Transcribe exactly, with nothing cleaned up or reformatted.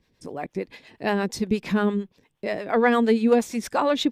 elected uh, to become uh, around the U S C Scholarship